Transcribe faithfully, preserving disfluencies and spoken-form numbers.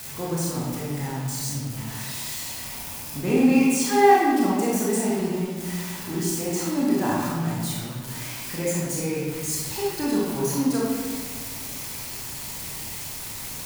꼽으시면 어떨까 싶습니다. 매일매일 치열한 경쟁 속에 살고 있는 우리 시대의 청년들도 아주 많죠. 그래서 이제 스펙도 좋고 성적